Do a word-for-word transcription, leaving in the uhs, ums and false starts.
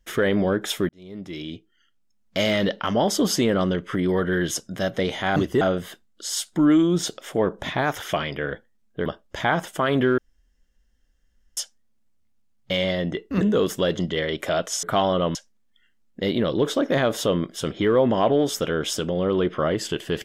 frameworks for D and D. And I'm also seeing on their pre-orders that they have, have sprues for Pathfinder. They're Pathfinder. And in those legendary cuts, calling them, you know, it looks like they have some some hero models that are similarly priced at fifty